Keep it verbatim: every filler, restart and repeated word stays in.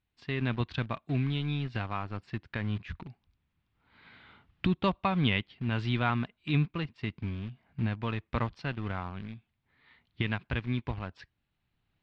nebo třeba umění zavázat si tkaničku. Tuto paměť nazýváme implicitní neboli procedurální. Je na první pohled